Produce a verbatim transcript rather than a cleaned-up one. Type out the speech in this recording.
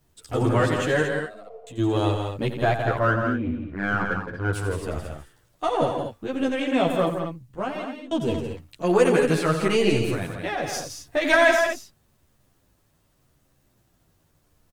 of the market share to uh, make back your R and D. Yeah, that's real tough. Oh, we have another email from, from Brian Hilding. Oh, wait a minute. This is our Canadian friend. Yes. Hey, guys.